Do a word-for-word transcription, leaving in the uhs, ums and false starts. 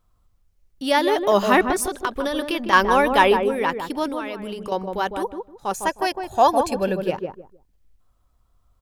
ইয়ালৈ অহাৰ পাছত আপোনালোকে ডাঙৰ গাড়ীবোৰ ৰাখিব নোৱাৰে বুলি গম পোৱাটো সঁচাকৈয়ে খং উঠিবলগীয়া।